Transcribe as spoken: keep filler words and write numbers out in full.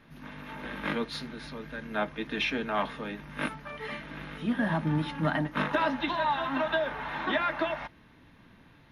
Nutzen, das soll dann, na bitteschön, auch für ihn. Tiere haben nicht nur eine... Das ist die Stadtkontrolle! Jakob!